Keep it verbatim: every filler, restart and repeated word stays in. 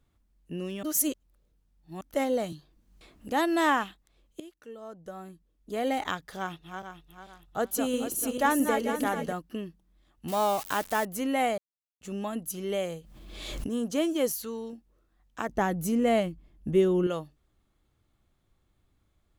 Nunyusi hotele Ghana iklo don yele Accra oti sikandeli kadankun mo atadile jumodile ni njenjesu atadile beolo